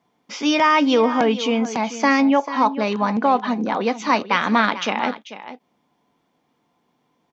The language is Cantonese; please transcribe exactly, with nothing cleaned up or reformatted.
師奶要去鑽石山喐學你搵個朋友一齊打麻雀